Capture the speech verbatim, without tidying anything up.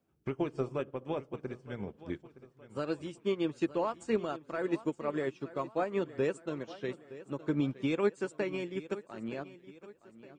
Приходится ждать по двадцать, по тридцать минут. За разъяснением ситуации мы отправились в управляющую компанию ДЭС номер шесть, но комментировать состояние лифтов они отказались.